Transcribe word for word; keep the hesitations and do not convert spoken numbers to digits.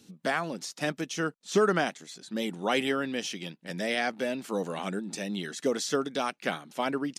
balanced temperature. Serta mattresses, made right here in Michigan, and they have been for over one hundred ten years. Go to Serta dot com. Find a retailer